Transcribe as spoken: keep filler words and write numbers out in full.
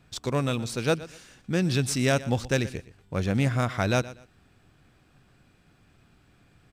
يذكرون المستجد من جنسيات مختلفة وجميعها حالات